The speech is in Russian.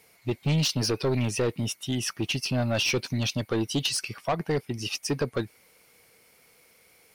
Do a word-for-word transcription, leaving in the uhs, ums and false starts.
Ведь нынешний затор нельзя отнести исключительно на счет внешнеполитических факторов и дефицита политической воли.